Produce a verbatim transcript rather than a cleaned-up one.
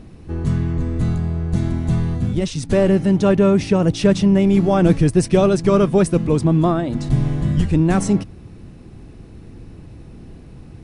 Yeah, she's better than Dido, Charlotte Church and Amy Winehouse, cause this girl has got a voice that blows my mind. You can now sing